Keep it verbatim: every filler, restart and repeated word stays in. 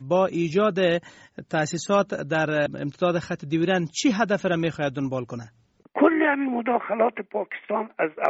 با ایجاد تأسیسات در امتداد خط دیورند چی هدف را میخواهد دنبال کنه؟ کل همین مداخلات پاکستان از